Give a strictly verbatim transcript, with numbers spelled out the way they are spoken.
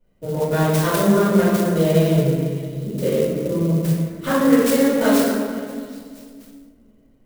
뭔가 작은 맘 같은데 이제 좀 하늘을 채운다